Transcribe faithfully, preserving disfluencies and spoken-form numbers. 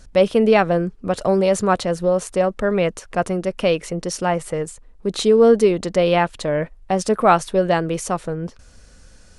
Bake in the oven, but only as much as will still permit cutting the cakes into slices, which you will do the day after, as the crust will then be softened.